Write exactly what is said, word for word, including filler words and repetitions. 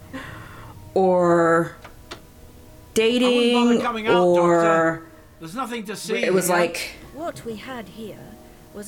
or dating, coming out, or Doctor. There's nothing to see. It was here. like what we had here was